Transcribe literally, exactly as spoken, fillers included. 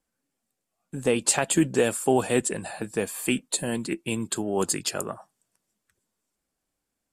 They tattooed their foreheads and had their feet turned in towards each other.